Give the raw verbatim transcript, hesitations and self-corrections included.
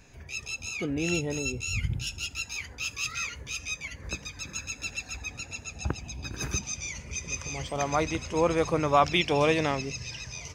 तो नीवी है नहीं ये। माशाल्लाह माई दी टोर वेखो, नवाबी टोर है जनाब जी।